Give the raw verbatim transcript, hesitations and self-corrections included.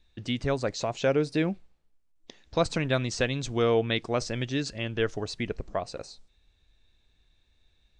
the details like soft shadows do. Plus, turning down these settings will make less images and therefore speed up the process.